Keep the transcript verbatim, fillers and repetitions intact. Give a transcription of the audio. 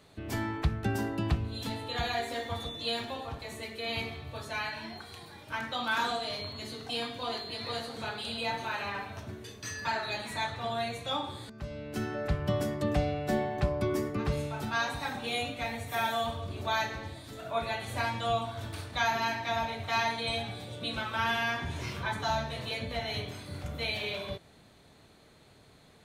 Y les quiero agradecer por su tiempo, porque sé que pues han, han tomado de, de su tiempo, del tiempo de su familia para, para organizar todo esto. A mis papás también, que han estado igual organizando cada, cada detalle. Mi mamá ha estado al pendiente de, de